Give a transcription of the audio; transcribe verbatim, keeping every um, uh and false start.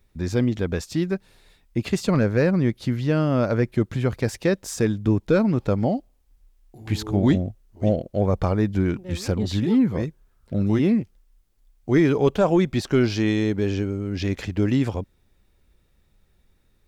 des Amis de la Bastide, et Christian Lavergne qui vient avec plusieurs casquettes, celle d'auteur notamment, puisqu'on oui, on, oui. On, on va parler de, du oui, Salon du sûr. Livre. Oui. On oui. y est. Oui, auteur, oui, puisque j'ai, ben, j'ai, j'ai écrit deux livres.